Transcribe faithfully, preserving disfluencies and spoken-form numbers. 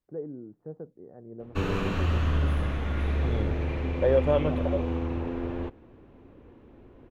تلاقي الشاشة يعني لما ايوه فاهمك.